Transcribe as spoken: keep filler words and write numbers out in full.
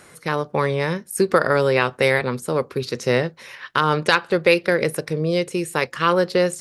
California, super early out there, and I'm so appreciative. Um, Doctor Baker is a community psychologist